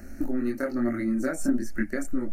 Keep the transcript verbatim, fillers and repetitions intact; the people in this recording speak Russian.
гуманитарным организациям беспрепятственного